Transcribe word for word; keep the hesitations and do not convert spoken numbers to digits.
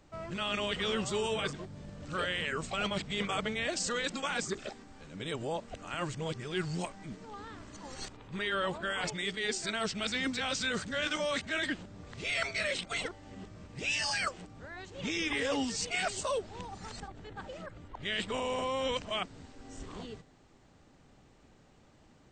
No, no, killer, so was prayer, find my game bobbing ass, or as the last. And a minute, what? I was not killer, what? Miro cross me face, and I was my same house, and the boy gonna him get a weird healer. He heals, yes, so. Yes, go.